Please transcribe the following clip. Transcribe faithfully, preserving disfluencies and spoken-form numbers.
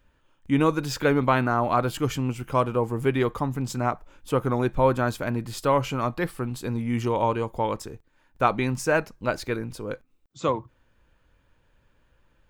You know the disclaimer by now. Our discussion was recorded over a video conferencing app, so I can only apologise for any distortion or difference in the usual audio quality. That being said, let's get into it. So,